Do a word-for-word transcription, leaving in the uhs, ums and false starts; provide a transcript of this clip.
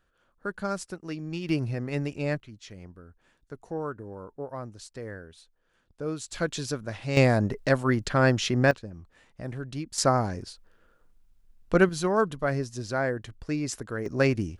her constantly meeting him in the antechamber, the corridor, or on the stairs, those touches of the hand every time she met him, and her deep sighs. But absorbed by his desire to please the great lady,